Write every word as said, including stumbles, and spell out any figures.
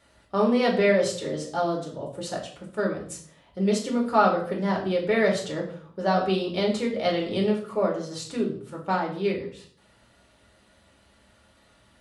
Only a barrister is eligible for such preferments, and Mister Micawber could not be a barrister without being entered at an Inn of Court as a student for five years.